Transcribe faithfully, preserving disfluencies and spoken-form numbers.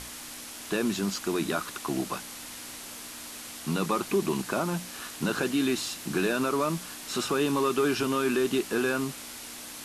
Темзинского яхт-клуба. На борту «Дункана» находились Гленарван со своей молодой женой леди Элен,